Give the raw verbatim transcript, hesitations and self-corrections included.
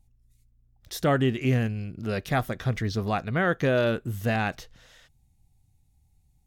started in the Catholic countries of Latin America that